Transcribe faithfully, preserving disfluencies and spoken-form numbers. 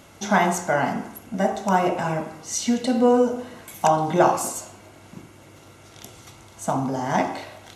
transparent. That's why are suitable on gloss. Some black.